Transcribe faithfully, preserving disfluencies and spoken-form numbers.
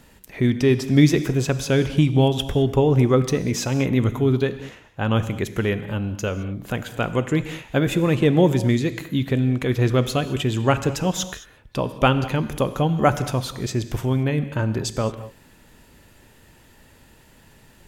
who did the music for this episode. He was Paul Paul. He wrote it and he sang it and he recorded it. And I think it's brilliant. And um, thanks for that, Rodri. Um, if you want to hear more of his music, you can go to his website, which is ratatosk dot bandcamp dot com. Ratatosk is his performing name, and it's spelled